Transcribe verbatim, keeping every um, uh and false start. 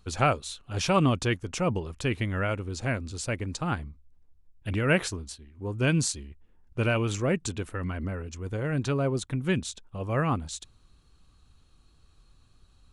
his house. I shall not take the trouble of taking her out of his hands a second time, and your Excellency will then see that I was right to defer my marriage with her until I was convinced of her honesty.